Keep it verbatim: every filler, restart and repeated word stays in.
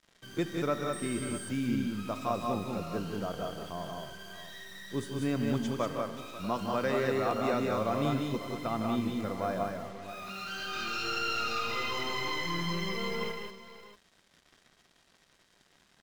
फितरत की हसीन तकाज़ों का दिलदादा था। उसने मुझ पर मक़बरे राबिया दौरानी को तामीर करवाया।